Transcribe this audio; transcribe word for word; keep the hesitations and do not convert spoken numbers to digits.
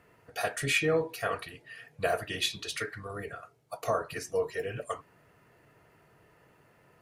Patricio County Navigation District Marina, a park, is located on